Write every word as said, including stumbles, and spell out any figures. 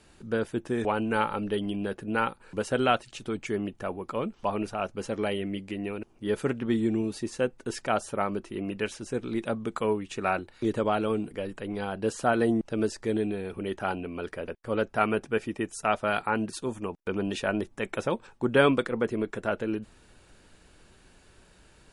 በፍትህ ዋና አምደኝነትና በሰላ ትችቶቹ የሚታወቀውን በአሁኑ ሰዓት በስር ላይ የሚገኘውን የፍርድ ብይኑ ሲሰጥ እስከ አስር ዓመት የሚደርስ እስር ሊጠብቀው ይችላል የተባለውን ጋዜጠኛ ደሳለኝ ተመስገንን ሁኔታ እንመልከት። ከሁለት ዓመት በፊት የተጻፈ አንድ ጽሑፍ ነው በመነሻነት የተጠቀሰው። ጉዳዩን በቅርበት የመከታተል